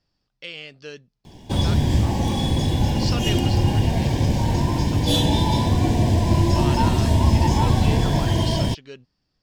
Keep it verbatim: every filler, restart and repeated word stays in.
and the Sunday was a pretty good, but uh, it is a later one. It was such a good